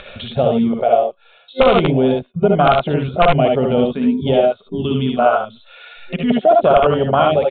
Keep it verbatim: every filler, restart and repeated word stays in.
to tell you about, starting with the Masters of Microdosing, yes, Lumi Labs. If you're stressed out or your mind like